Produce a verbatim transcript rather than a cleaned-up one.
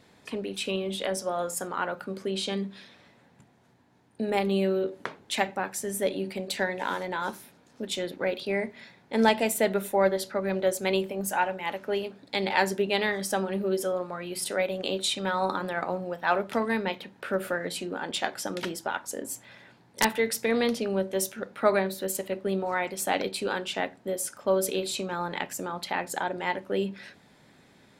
can be changed, as well as some auto completion menu checkboxes that you can turn on and off, which is right here. And like I said before, this program does many things automatically, and as a beginner or someone who is a little more used to writing H T M L on their own without a program, I prefer to uncheck some of these boxes. After experimenting with this pr program specifically more, I decided to uncheck this close H T M L and X M L tags automatically.